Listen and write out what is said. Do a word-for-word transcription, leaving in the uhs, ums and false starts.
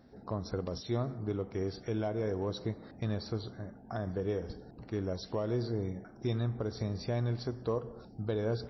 conservación de lo que es el área de bosque en estas eh, veredas, que las cuales eh, tienen presencia en el sector, veredas